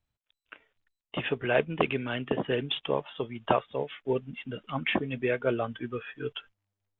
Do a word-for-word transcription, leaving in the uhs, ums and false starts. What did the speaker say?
Die verbleibende Gemeinde Selmsdorf sowie Dassow wurden in das Amt Schöneberger Land überführt.